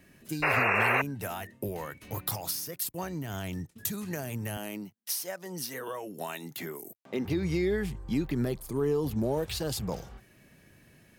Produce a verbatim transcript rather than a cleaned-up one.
the humane dot org or call six one nine, two nine nine, seven zero one two. In two years, you can make thrills more accessible.